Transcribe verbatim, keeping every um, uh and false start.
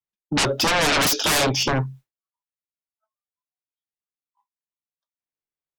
but Timmy restrained him.